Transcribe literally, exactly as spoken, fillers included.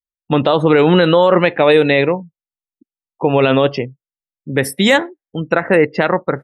montado sobre un enorme caballo negro, como la noche. Vestía un traje de charro perfecto